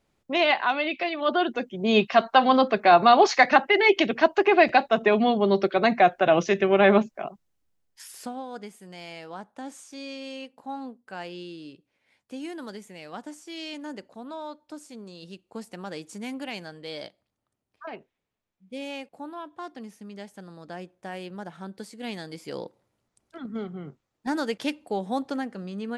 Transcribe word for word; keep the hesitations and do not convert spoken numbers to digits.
で、アメリカに戻るときに買ったものとか、まあもしか買ってないけど買っとけばよかったって思うものとかなんかあったら教えてもらえますか？そうですね。私、今回、っていうのもですね、私、なんでこの都市に引っ越してまだいちねんぐらいなんで、はい。で、このアパートに住み出したのもだいたいまだ半年ぐらいなんですよ。うん、うん、うん。なので結構本当なんかミニマ